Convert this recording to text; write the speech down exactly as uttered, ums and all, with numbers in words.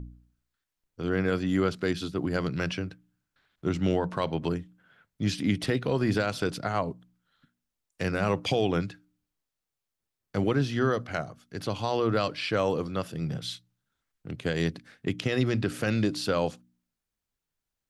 Are there any other U S bases that we haven't mentioned? There's more probably. You, you take all these assets out and out of Poland, and what does Europe have? It's a hollowed out shell of nothingness. Okay, it, it can't even defend itself